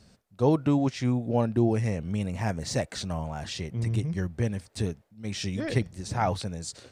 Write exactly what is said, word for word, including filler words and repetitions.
Go do what you want to do with him, meaning having sex and all that shit mm-hmm. to get your benefit, to make sure you yeah. keep this house and it's